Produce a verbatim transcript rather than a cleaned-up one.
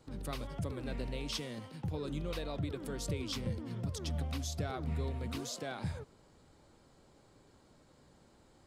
From from another nation. Polo, you know that I'll be the first Asian. What's a chica booster? We go me gusta.